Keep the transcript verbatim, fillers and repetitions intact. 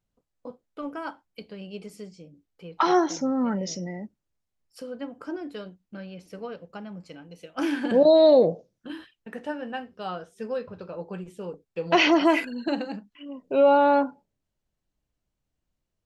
夫が、えっと、イギリス人って言ってああ、たそうなんですので、ね。そう、でも彼女の家すごいお金持ちなんですよ。おお。なんか多分なんかすごいことが起こりそうって思ってます。うわー